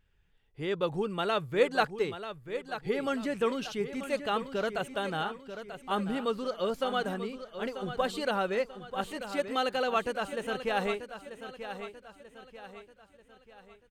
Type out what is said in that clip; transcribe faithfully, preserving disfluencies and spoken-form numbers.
हे बघून मला वेड लागते. हे म्हणजे जणू शेतीचे काम करत असताना आम्ही मजूर असमाधानी आणि उपाशी राहावे असेच शेतमालकाला वाटत असल्यासारखे आहे.